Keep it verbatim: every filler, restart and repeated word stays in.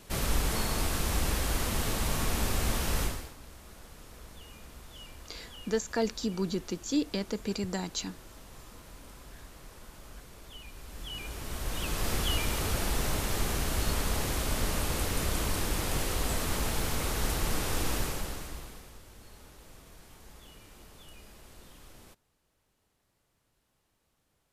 До скольки будет идти эта передача?